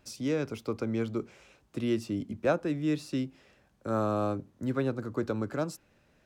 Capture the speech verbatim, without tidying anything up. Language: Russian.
си и это что-то между третьей и пятой версией. Непонятно, какой там экран.